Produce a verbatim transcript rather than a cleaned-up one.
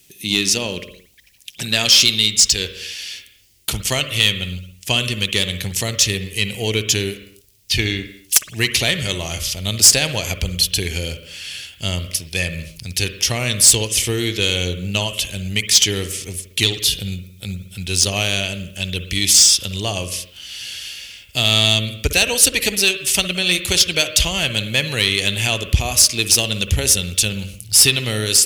years old. And now she needs to confront him and find him again and confront him in order to to reclaim her life and understand what happened to her, um, to them, and to try and sort through the knot and mixture of, of guilt and, and, and desire and, and abuse and love. Um, but that also becomes a fundamentally a question about time and memory and how the past lives on in the present. And cinema is